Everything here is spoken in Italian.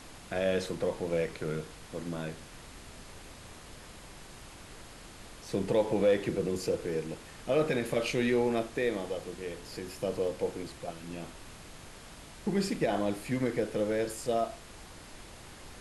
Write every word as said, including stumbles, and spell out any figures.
Eh, sono troppo vecchio io, ormai. Sono troppo vecchio per non saperlo. Allora te ne faccio io una a tema, dato che sei stato da poco in Spagna. Come si chiama il fiume che attraversa